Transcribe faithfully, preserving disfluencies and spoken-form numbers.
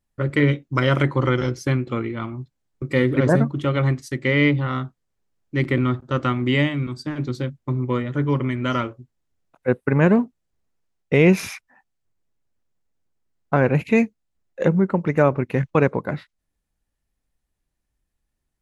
para que vaya a recorrer el centro, digamos. Porque a veces he Primero, escuchado que la gente se queja de que no está tan bien, no sé, entonces pues, me podías recomendar algo. el primero es, a ver, es que es muy complicado porque es por épocas.